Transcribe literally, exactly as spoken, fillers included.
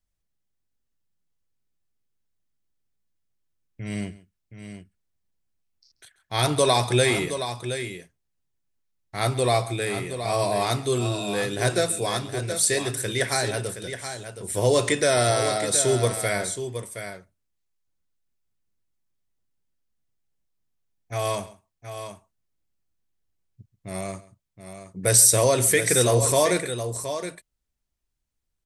مم. مم. عنده عنده العقلية. العقلية. عنده عنده العقلية اه اه العقلية عنده ال- اه اه عنده الهدف، ال- وعنده الهدف، النفسية اللي وعنده تخليه يحقق النفسية اللي الهدف تخليه ده. يحقق الهدف ده. فهو فهو كده سوبر كده فعلا. سوبر فعلا. اه اه اه اه بس هو الفكر بس لو هو الفكر خارق. لو خارق.